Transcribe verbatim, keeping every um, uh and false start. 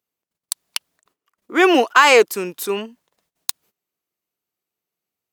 Rim ayɛ tuntum.